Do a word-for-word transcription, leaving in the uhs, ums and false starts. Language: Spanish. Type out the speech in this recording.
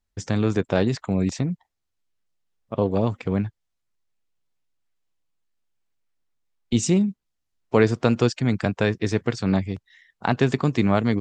Está en los detalles, como dicen. Oh, wow, qué buena. Y sí, por eso tanto es que me encanta e- ese personaje. Antes de continuar, me